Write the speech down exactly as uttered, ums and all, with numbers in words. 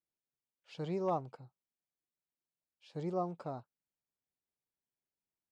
Шри-Ланка, Шри-Ланка